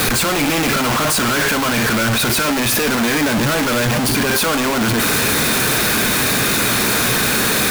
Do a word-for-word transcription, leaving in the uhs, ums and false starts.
Infektsioonikliinik annab katsel väikeomanikele, Sotsiaalministeeriumile ja Viljandi haiglale inspiratsiooni juurdluslik.